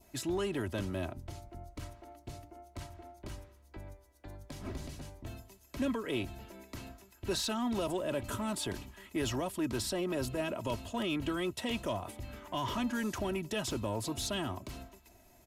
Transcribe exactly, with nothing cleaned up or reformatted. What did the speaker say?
later than men. Number eight. The sound level at a concert is roughly the same as that of a plane during takeoff, one hundred twenty decibels of sound.